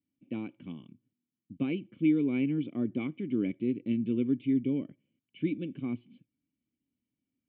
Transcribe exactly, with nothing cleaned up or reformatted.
dot com. Bite Clear Aligners are doctor-directed and delivered to your door. Treatment costs